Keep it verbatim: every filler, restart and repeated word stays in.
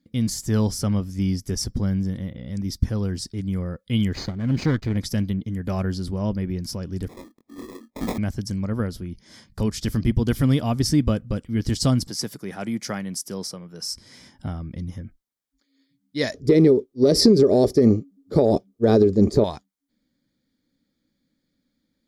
instill some of these disciplines and, and these pillars in your in your son, and I'm sure to an extent in, in your daughters as well, maybe in slightly different methods and whatever, as we coach different people differently, obviously, but but with your son specifically, how do you try and instill some of this um, in him? Yeah, Daniel, lessons are often caught rather than taught.